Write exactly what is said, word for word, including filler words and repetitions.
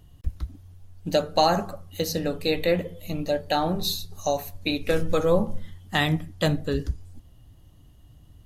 The park is located in the towns of Peterborough and Temple.